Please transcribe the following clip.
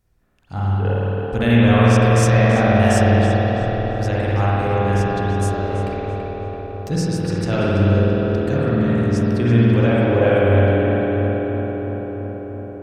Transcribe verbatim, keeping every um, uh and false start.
Um, but anyway, I was going to say I got a message. It was like an audio message, and it's like, this is to tell you that the government is doing whatever, whatever.